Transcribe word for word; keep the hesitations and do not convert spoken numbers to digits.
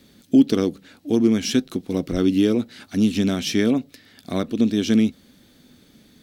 útorok urobíme všetko podľa pravidiel a nič nenašiel, ale potom tie ženy